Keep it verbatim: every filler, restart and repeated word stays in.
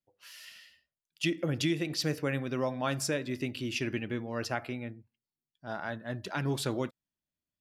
Do you, I mean, do you think Smith went in with the wrong mindset? Do you think he should have been a bit more attacking? And uh, and, and and also, what